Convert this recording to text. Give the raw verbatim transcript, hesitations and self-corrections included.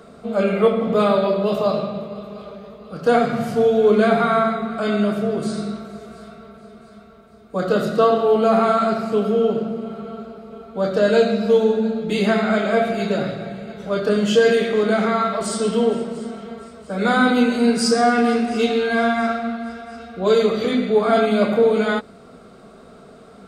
العقبى والظفر وتهفو لها النفوس وتفتر لها الثغور وتلذ بها الأفئدة وتنشرح لها الصدور. فما من إنسان إلا ويحب أن يكون